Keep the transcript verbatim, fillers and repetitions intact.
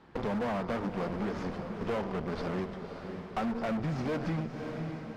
and, and this vetting